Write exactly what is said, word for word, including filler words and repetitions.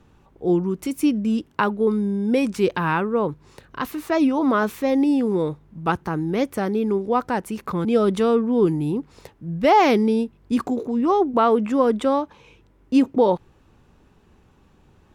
òru títí di aago méje àárọ̀. Afẹ́fẹ́ yóò máa fẹ́ ní ìwọ̀n bàtà mẹ́ta nínú wákàtí kan ní ọjọ́rú òní. Bẹ́ẹ̀ ni ìkùkù yóò gba ojú ọjọ́. Ipò